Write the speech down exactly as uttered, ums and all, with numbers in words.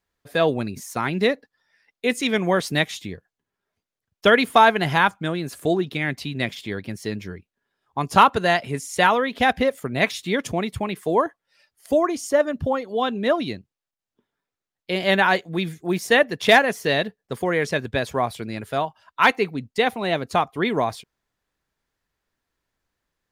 F L when he signed it. It's even worse next year. thirty-five and a half million is fully guaranteed next year against injury. On top of that, his salary cap hit for next year, twenty twenty-four, forty-seven point one million. And I we've we said, the chat has said the 49ers have the best roster in the N F L. I think we definitely have a top three roster.